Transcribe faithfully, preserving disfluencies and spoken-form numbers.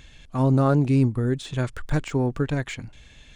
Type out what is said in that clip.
All non-game birds should have perpetual protection.